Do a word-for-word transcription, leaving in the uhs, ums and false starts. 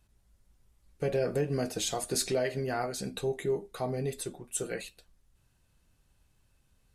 Bei der Weltmeisterschaft des gleichen Jahres in Tokio kam er nicht so gut zurecht.